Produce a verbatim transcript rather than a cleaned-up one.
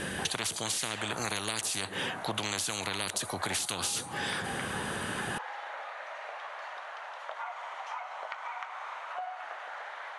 ești responsabil în relație cu Dumnezeu, în relație cu Hristos.